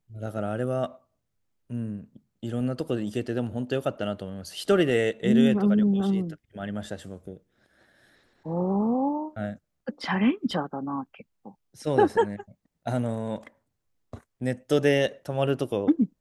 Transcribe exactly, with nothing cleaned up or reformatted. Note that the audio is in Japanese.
だからあれは、うん、いろんなとこで行けて、でも本当良かったなと思います。一人で うん エルエー とか旅行しに行っうんうん。た時もありましたし、僕。おー、はい。チャレンジャーだな、結構。そうですね。あの、ネットで泊まるとこうん